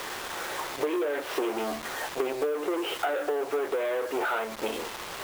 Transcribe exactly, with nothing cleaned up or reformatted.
They are swimming. The emergers are over there behind me.